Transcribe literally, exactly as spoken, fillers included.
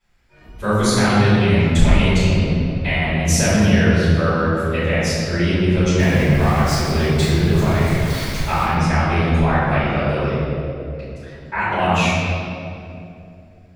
Verve was founded in twenty eighteen, and in seven years, Verve advanced three in vivo gene editing products, including two to the clinic, uh, and is now being acquired by Eli Lilly. At launch,